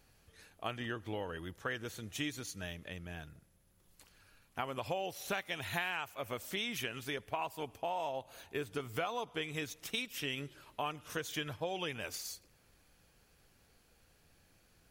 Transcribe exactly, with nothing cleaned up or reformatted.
unto your glory. We pray this in Jesus' name, amen. Now, in the whole second half of Ephesians, the Apostle Paul is developing his teaching on Christian holiness.